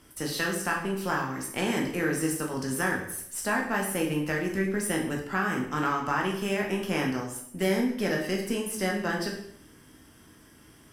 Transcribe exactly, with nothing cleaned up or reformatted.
to show-stopping flowers and irresistible desserts. Start by saving thirty-three percent with Prime on all body care and candles. Then get a fifteen stem bunch of